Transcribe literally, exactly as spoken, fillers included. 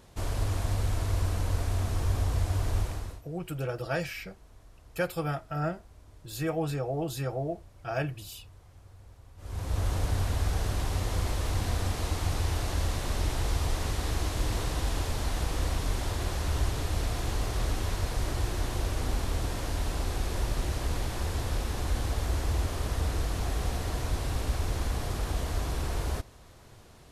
Route de la Drèche, quatre-vingt-un, zéro zéro zéro à Albi.